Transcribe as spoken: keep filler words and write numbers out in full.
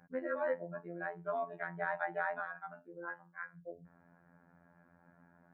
ไม่ใช่ว่าให้ผมมาเสียเวลาอีกรอบในการย้ายไปย้ายมานะครับมันเสียเวลาทำงานของผม